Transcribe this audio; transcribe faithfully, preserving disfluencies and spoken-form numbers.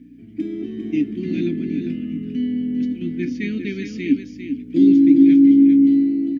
de toda la humanidad. Nuestro deseo debe ser que todos tengamos